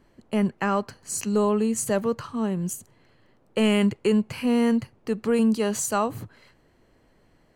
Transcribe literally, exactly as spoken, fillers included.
and out slowly several times, and intend to bring yourself